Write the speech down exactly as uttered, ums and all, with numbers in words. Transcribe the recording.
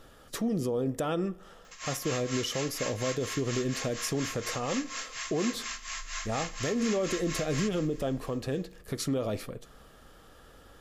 tun sollen, dann hast du halt eine Chance auf weiterführende Interaktion vertan. Und ja, wenn die Leute interagieren mit deinem Content, kriegst du mehr Reichweite.